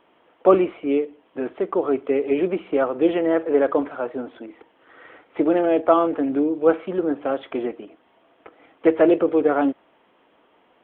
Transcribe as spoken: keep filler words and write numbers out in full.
policier de sécurité et judiciaire de Genève et de la Confédération suisse. Si vous ne m'avez pas entendu, voici le message que j'ai dit. Désolé pour vous déranger.